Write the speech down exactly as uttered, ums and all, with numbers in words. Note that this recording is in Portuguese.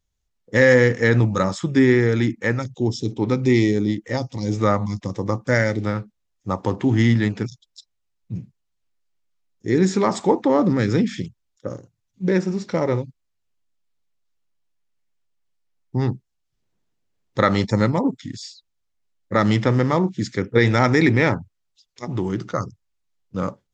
É, é no braço dele, é na coxa toda dele, é atrás da batata da perna, na panturrilha, entendeu? Ele se lascou todo, mas enfim. Tá. Cabeça dos caras, né? Hum, pra mim também é maluquice. Pra mim também é maluquice. Quer treinar nele mesmo? Tá doido, cara. Não.